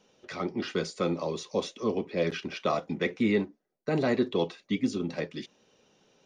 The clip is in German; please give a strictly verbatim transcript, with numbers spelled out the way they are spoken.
Krankenschwestern aus osteuropäischen Staaten weggehen, dann leidet dort die gesundheitliche